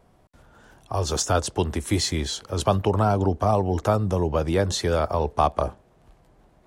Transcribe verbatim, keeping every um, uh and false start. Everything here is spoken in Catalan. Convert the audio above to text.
Els estats pontificis es van tornar a agrupar al voltant de l'obediència al Papa.